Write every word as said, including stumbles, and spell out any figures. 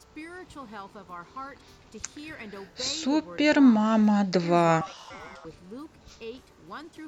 Супер Мама два.